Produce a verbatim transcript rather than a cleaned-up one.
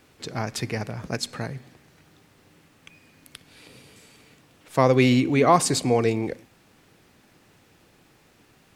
uh, together. Let's pray. Father, we, we ask this morning